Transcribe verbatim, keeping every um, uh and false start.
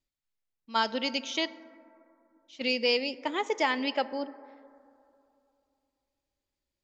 माधुरी दीक्षित, श्रीदेवी, कहाँ से जानवी कपूर?